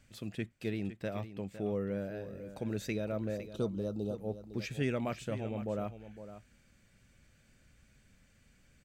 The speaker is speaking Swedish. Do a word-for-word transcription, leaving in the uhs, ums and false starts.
som tycker inte att de får eh, kommunicera med klubbledningen, och på tjugofyra matcher har man bara